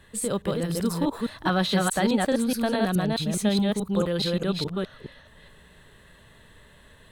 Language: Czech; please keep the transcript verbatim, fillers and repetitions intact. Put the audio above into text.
si opět ve vzduchu a vaše stanice zůstane na číselníku po delší dobu.